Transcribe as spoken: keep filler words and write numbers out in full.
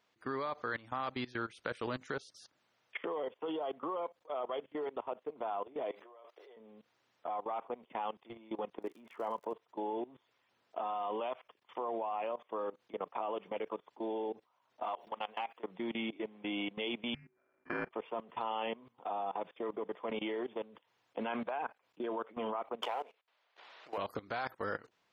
grew up, or any hobbies or special interests? Sure. So, yeah, I grew up uh, right here in the Hudson Valley. I grew up in uh, Rockland County, went to the East Ramapo schools, uh, left for a while for, you know, college, medical school, uh, went on active duty in the Navy for some time. Uh, I've served over twenty years, and, and I'm back here working in Rockland County. Welcome back. We're